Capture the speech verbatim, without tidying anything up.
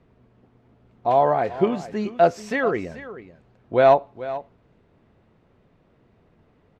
All right, who's the Assyrian? Well, well,